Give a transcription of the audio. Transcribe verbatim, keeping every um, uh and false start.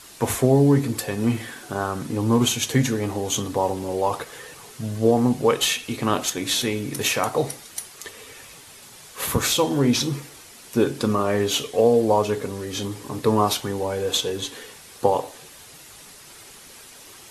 Before we continue, um, you'll notice there's two drain holes in the bottom of the lock, one of which you can actually see the shackle. For some reason that denies all logic and reason, and don't ask me why this is, but